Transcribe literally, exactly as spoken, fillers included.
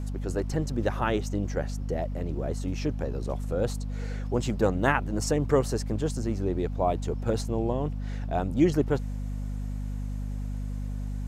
because they tend to be the highest interest debt anyway, so you should pay those off first. Once you've done that, then the same process can just as easily be applied to a personal loan. Um, usually